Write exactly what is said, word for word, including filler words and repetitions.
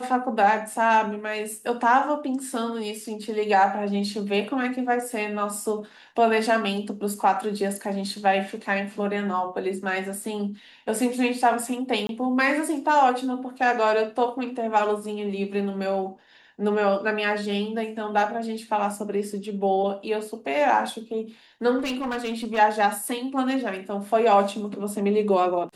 faculdade, sabe? Mas eu tava pensando nisso em te ligar pra gente ver como é que vai ser nosso planejamento para os quatro dias que a gente vai ficar em Florianópolis. Mas assim, eu simplesmente tava sem tempo. Mas assim, tá ótimo, porque agora eu tô com um intervalozinho livre no meu, no meu, na minha agenda, então dá pra gente falar sobre isso de boa. E eu super acho que não tem como a gente viajar sem planejar. Então foi ótimo que você me ligou agora.